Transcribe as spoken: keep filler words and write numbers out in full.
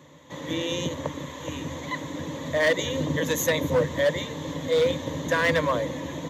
B E. Eddie, here's a saying for it. Eddie ate dynamite.